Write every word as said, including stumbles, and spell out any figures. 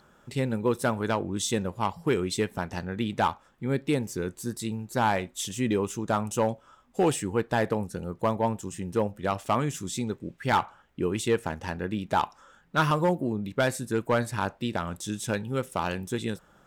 天能够站回到五日线的话，会有一些反弹的力道，因为电子的资金在持续流出当中，或许会带动整个观光族群中比较防御属性的股票有一些反弹的力道。那航空股礼拜四则观察低档的支撑，因为法人最近